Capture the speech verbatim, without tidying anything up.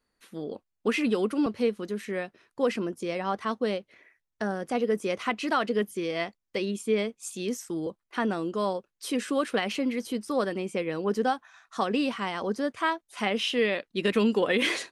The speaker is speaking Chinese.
服，我是由衷的佩服，就是过什么节，然后他会，呃，在这个节，他知道这个节的一些习俗，他能够去说出来，甚至去做的那些人，我觉得好厉害呀！我觉得他才是一个中国人。